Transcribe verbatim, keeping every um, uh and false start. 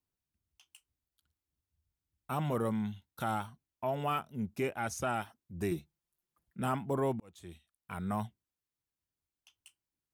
Amụrụ m ka ọnwa nke asaa dị na mkpụrụ ụbọchị anọ.